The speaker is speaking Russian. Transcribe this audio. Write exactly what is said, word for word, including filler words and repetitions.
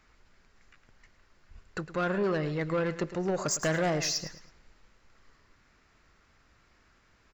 Тупорылая, я говорю, ты плохо стараешься.